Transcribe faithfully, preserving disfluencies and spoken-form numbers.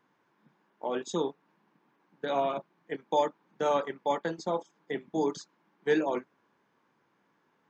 Also, the import the importance of imports will all